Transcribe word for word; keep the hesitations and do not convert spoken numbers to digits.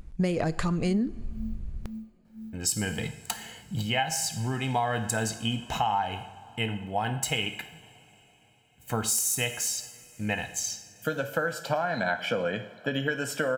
May I come in? In this movie. Yes, Rooney Mara does eat pie in one take for six minutes. For the first time, actually. Did you hear this story?